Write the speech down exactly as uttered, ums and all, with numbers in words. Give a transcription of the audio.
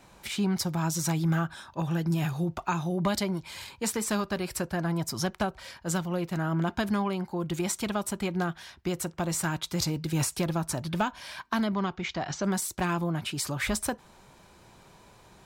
vším, co vás zajímá ohledně hub a houbaření. Jestli se ho tedy chcete na něco zeptat, zavolejte nám na pevnou linku dvě dva jedna pět pět čtyři dvě dva dva anebo napište es em es zprávu na číslo šest set